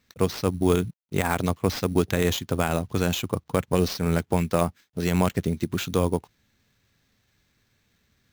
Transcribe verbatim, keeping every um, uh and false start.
rosszabbul járnak, rosszabbul teljesít a vállalkozásuk, akkor valószínűleg pont az ilyen marketing típusú dolgok